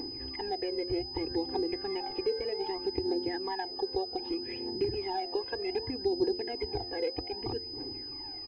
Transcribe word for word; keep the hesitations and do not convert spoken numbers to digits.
am na benn directeur boo xam ne dafa nekk ci biir télévision Futurs Médias maanaam ku bokk ci dirigeant yi koo xam ne depuis boobu dafa daal di disparaître te gisut